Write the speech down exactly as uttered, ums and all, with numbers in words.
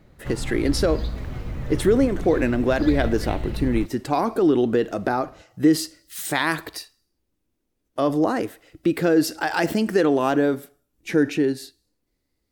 history. And so it's really important, and I'm glad we have this opportunity to talk a little bit about this fact of life, because I, I think that a lot of churches